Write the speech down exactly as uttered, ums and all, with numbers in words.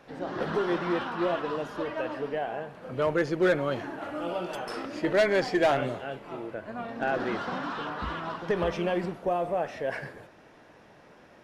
E voi vi divertivate là sotto a giocare? Eh? Abbiamo presi pure noi. Si prende e si danno. Ancora. Ah, te macinavi su qua la fascia?